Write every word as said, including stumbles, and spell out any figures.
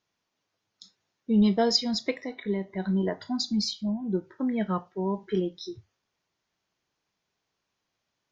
Une évasion spectaculaire permit la transmission du premier rapport Pilecki.